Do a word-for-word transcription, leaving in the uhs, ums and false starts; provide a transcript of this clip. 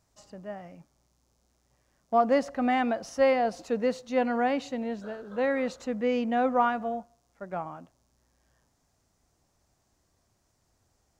today. What this commandment says to this generation is that there is to be no rival for God.